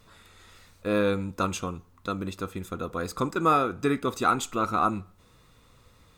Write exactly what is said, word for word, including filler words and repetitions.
ähm, dann schon. Dann bin ich da auf jeden Fall dabei. Es kommt immer direkt auf die Ansprache an.